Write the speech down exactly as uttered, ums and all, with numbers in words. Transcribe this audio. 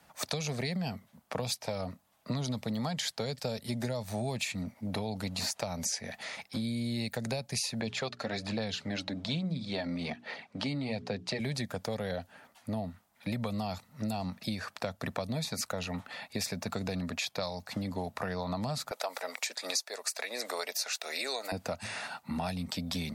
В то же время просто нужно понимать, что это игра в очень долгой дистанции. И когда ты себя четко разделяешь между гениями, гении — это те люди, которые, ну, либо на, нам их так преподносят, скажем, если ты когда-нибудь читал книгу про Илона Маска, там прям чуть ли не с первых страниц говорится, что Илон — это маленький гений.